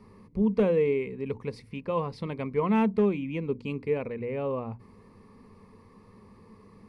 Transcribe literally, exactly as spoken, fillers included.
disputa de, de los clasificados a zona campeonato y viendo quién queda relegado a,